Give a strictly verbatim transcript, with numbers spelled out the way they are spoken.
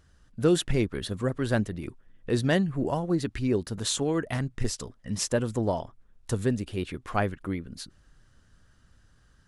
Those papers have represented you as men who always appeal to the sword and pistol instead of the law to vindicate your private grievances.